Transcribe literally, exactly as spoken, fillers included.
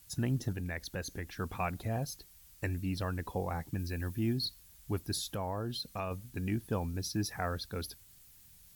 Listening to the Next Best Picture podcast, and these are Nicole Ackman's interviews with the stars of the new film Missus Harris Goes to...